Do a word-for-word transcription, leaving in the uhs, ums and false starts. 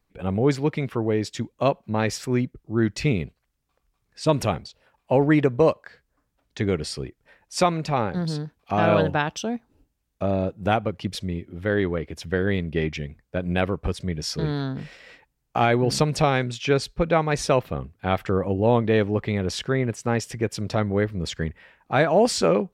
and I'm always looking for ways to up my sleep routine. Sometimes I'll read a book to go to sleep. Sometimes mm-hmm. I'll... Oh, The Bachelor? Uh, that book keeps me very awake. It's very engaging. That never puts me to sleep. Mm. I will sometimes just put down my cell phone. After a long day of looking at a screen, it's nice to get some time away from the screen. I also